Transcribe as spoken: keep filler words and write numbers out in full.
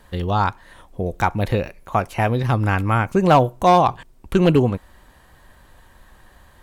เลยว่าโหกลับมาเถอะพอดแคสต์ไม่ได้ทำนานมากซึ่งเราก็เพิ่งมาดูเหมือน